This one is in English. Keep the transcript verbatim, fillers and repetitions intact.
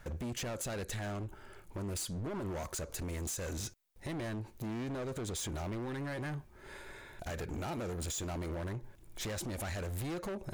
a beach outside of town when this woman walks up to me and says, "Hey man, do you know that there's a tsunami warning right now?" I did not know there was a tsunami warning. She asked me if I had a vehicle